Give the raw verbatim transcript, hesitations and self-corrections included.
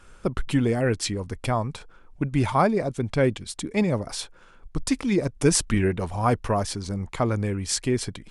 The peculiarity of the count would be highly advantageous to any of us, particularly at this period of high prices and culinary scarcity.